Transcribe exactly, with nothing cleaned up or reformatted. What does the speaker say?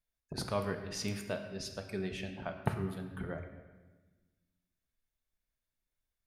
discovered, it seems that his speculation had proven correct.